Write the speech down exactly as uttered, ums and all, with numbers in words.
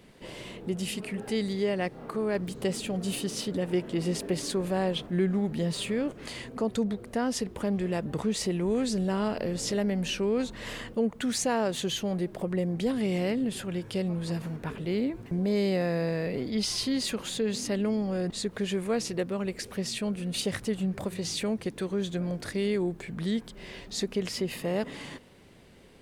Les difficultés liées à la cohabitation difficile avec les espèces sauvages, le loup bien sûr. Quant au bouquetin, c'est le problème de la brucellose. Là, euh, c'est la même chose. Donc tout ça, ce sont des problèmes bien réels sur lesquels nous avons parlé. Mais euh, ici, sur ce salon, euh, ce que je vois, c'est d'abord l'expression d'une fierté d'une profession qui est heureuse de montrer au public ce qu'elle sait faire.